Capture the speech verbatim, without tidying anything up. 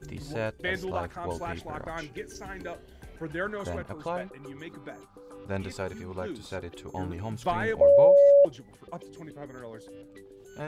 the set as like wallpaper. Get signed up for their no then apply, bet, and you make a bet. Then decide if you would like to set it to only home screen or both. Eligible for up to twenty-five hundred dollars.